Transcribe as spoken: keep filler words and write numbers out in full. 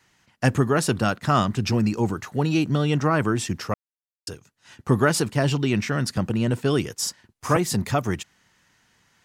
at Progressive dot com to join the over twenty-eight million drivers who trust Progressive. Progressive Casualty Insurance Company and Affiliates. Price and coverage.